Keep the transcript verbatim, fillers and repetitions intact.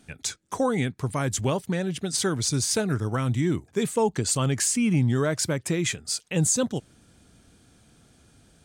Corient provides wealth management services centered around you. They focus on exceeding your expectations and simple.